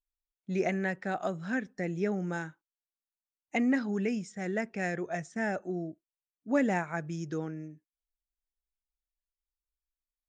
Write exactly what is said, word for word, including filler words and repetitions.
لأنك أظهرت اليوم أنه ليس لك رؤساء ولا عبيد.